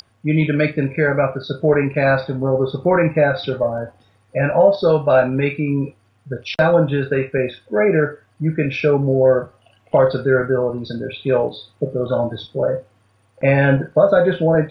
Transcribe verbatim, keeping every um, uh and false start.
you need to make them care about the supporting cast and will the supporting cast survive. And also by making the challenges they face greater, you can show more parts of their abilities and their skills, put those on display. And plus, I just wanted